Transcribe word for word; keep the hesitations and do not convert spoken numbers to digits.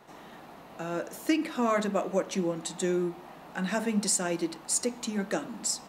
Uh, think hard about what you want to do, and having decided, stick to your guns.